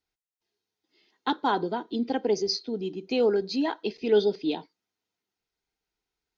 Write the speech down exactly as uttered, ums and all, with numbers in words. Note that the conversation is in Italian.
A Padova intraprese studi di teologia e filosofia.